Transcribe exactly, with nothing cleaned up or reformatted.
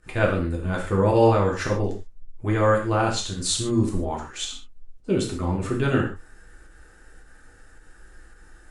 Kevin, that after all our trouble, we are at last in smooth waters. There's the gong for dinner.